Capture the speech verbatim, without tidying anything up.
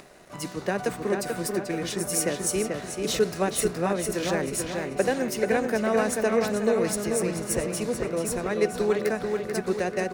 Депутатов против выступили шестьдесят семь, еще двадцать два воздержались. По данным телеграм-канала «Осторожно, новости», за инициативу проголосовали только депутаты от